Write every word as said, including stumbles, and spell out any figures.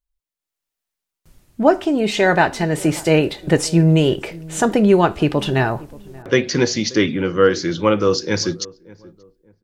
What can you share about Tennessee State that's unique, something you want people to know? I think Tennessee State University is one of those institutions